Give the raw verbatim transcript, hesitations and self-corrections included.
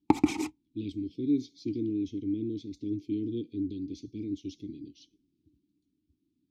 Las mujeres siguen a los hermanos hasta un fiordo en donde separan sus caminos.